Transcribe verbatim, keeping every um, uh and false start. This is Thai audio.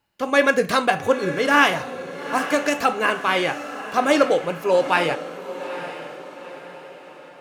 ทำไมมันถึงทำแบบคนอื่นไม่ได้อะแค่แค่ทำงานไปอะทำให้ระบบมันโฟลว์ไปอะ